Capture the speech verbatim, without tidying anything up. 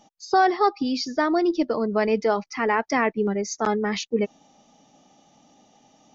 سالها پیش زمانی که به عنوان داوطلب در بیمارستان مشغول